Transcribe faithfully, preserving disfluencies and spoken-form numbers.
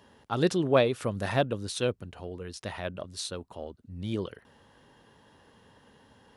A little way from the head of the serpent holder is the head of the so-called kneeler.